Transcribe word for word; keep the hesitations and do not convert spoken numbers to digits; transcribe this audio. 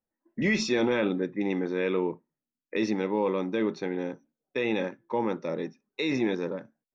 Jussi on öelnud, et inimese elu esimene pool on tegutsemine, teine kommentaarid esimesele.